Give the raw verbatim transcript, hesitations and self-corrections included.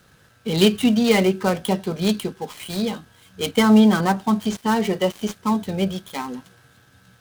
Elle étudie à l'école catholique pour filles et termine un apprentissage d'assistante médicale.